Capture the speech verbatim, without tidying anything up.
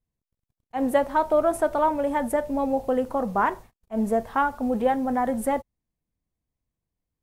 M Z H turun setelah melihat Z memukuli korban. M Z H kemudian menarik Z